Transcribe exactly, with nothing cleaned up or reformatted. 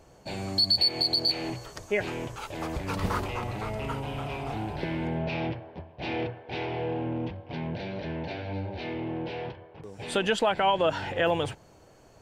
Here. So just like all the elements